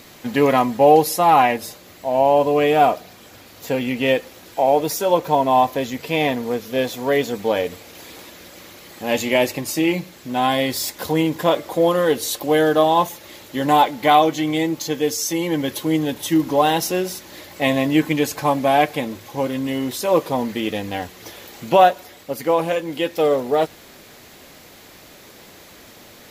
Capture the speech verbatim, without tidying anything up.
Do it on both sides all the way up till you get all the silicone off as you can with this razor blade. And as you guys can see, nice clean cut corner. It's squared off. You're not gouging into this seam in between the two glasses, and then you can just come back and put a new silicone bead in there. But let's go ahead and get the rest.